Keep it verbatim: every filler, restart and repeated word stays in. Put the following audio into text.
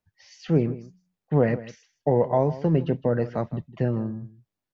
Shrimps, crabs are also major products of the town.